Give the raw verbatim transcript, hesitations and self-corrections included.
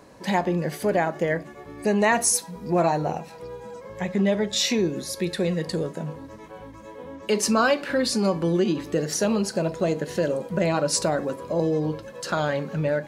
tapping their foot out there, then that's what I love. I could never choose between the two of them. It's my personal belief that if someone's going to play the fiddle, they ought to start with old-time American